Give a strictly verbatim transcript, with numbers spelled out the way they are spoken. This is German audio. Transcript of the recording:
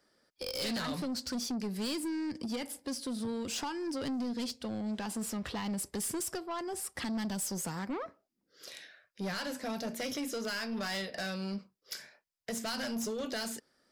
in genau. Anführungsstrichen gewesen. Jetzt bist du so schon so in die Richtung, dass es so ein kleines Business geworden ist. Kann man das so sagen? Ja, das kann man tatsächlich so sagen, weil ähm, es war dann so, dass